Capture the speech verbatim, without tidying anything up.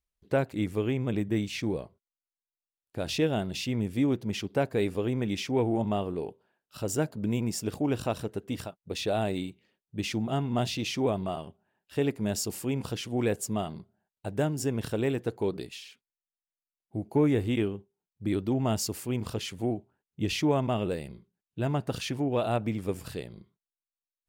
משותק האיברים על ידי ישוע. כאשר האנשים הביאו את משותק האיברים אל ישוע, הוא אמר לו, חזק בני, נסלחו לך חטאתיך. בשעה ההיא, בשומעם מה שישוע אמר, חלק מהסופרים חשבו לעצמם, אדם זה מחלל את הקודש. הוא כה יהיר, ביודעו מה הסופרים חשבו, ישוע אמר להם, למה תחשבו רעה בלבבכם?